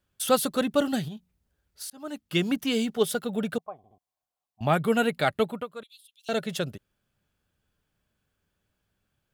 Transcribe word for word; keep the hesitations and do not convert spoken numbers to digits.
ବିଶ୍ୱାସ କରିପାରୁ ନାହିଁ, ସେମାନେ କେମିତି ଏହି ପୋଷାକଗୁଡ଼ିକ ପାଇଁ ମାଗଣାରେ କାଟକୁଟ କରିବା ସୁବିଧା ରଖିଛନ୍ତି!